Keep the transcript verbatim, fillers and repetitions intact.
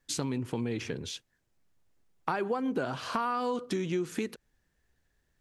some informations. I wonder, how do you fit